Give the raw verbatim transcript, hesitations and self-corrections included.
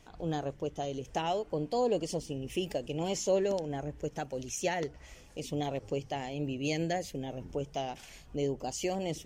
una respuesta del Estado, con todo lo que eso significa, que no es solo una respuesta policial, es una respuesta en vivienda, es una respuesta de educación, es